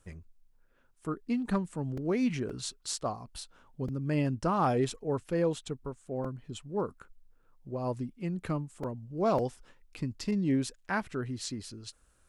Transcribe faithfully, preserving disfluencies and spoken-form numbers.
For income from wages stops when the man dies or fails to perform his work, while the income from wealth continues after he ceases.